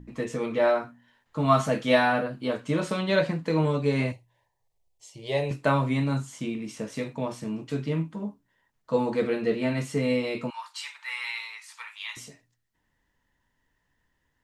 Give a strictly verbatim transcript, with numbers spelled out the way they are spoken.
¿viste? Según ya, cómo va a saquear. Y al tiro, según yo, la gente como que, si bien estamos viendo en civilización como hace mucho tiempo, como que prenderían ese como chip de supervivencia.